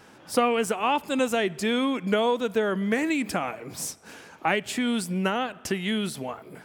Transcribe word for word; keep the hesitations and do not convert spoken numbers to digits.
So as often as I do, know that there are many times I choose not to use one.